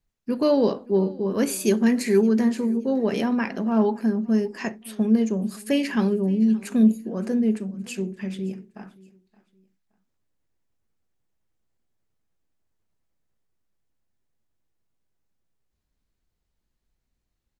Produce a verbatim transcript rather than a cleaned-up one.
如果我我我我喜欢植物，但是如果我要买的话，我可能会开从那种非常容易种活的那种植物开始养吧。